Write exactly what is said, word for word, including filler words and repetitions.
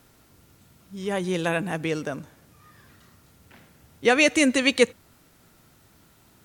Jag gillar den här bilden. Jag vet inte vilket